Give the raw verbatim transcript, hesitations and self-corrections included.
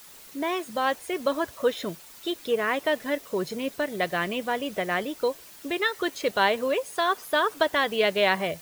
मैं इस बात से बहुत खुश हूँ कि किराए का घर खोजने पर लगाने वाली दलाली को बिना कुछ छिपाए हुए साफ साफ बता दिया गया है।